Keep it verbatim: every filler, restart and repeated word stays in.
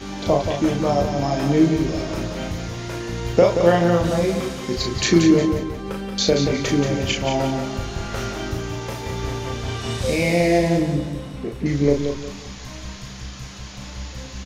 talk to you about my new belt grinder I made. It's a two inch, seventy-two inch long. And if you look